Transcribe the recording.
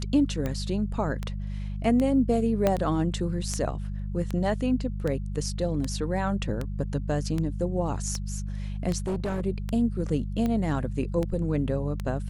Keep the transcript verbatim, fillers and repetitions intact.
most interesting part. And then Betty read on to herself, with nothing to break the stillness around her but the buzzing of the wasps, as they darted angrily in and out of the open window above